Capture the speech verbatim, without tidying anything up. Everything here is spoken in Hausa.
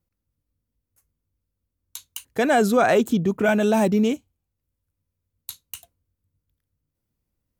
Kana zuwa aiki duk ranar Lahadi ne?